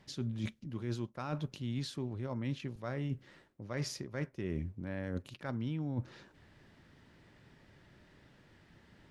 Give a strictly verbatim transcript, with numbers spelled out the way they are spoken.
de, do resultado que isso realmente vai, vai, ser, vai ter, né? Que caminho